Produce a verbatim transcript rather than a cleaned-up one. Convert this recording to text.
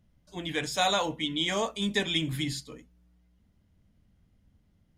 Universala opinio inter lingvistoj.